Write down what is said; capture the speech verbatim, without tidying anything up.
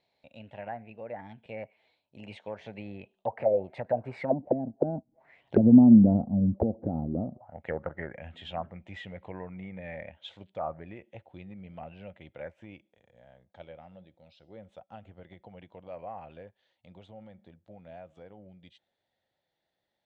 entrerà in vigore anche il discorso di ok, c'è tantissima offerta, la domanda un po' cala, ok, perché eh, ci saranno tantissime colonnine sfruttabili e quindi mi immagino che i prezzi eh, caleranno di conseguenza, anche perché come ricordava Ale, in questo momento il P U N è a zero virgola undici.